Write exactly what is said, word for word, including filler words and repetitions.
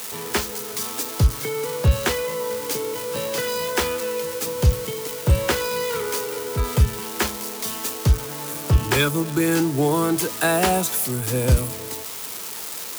Never been one to ask for help.